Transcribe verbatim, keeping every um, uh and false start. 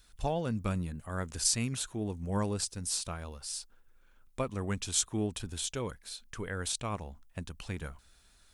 Paul and Bunyan are of the same school of moralists and stylists. Butler went to school to the Stoics, to Aristotle, and to Plato.